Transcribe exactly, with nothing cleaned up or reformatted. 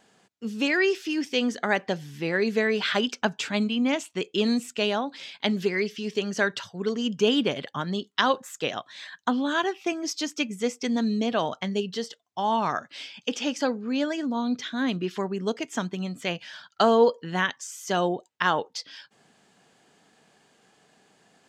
Very few things are at the very, very height of trendiness, the in scale, and very few things are totally dated on the out scale. A lot of things just exist in the middle and they just are. It takes a really long time before we look at something and say, oh, that's so out.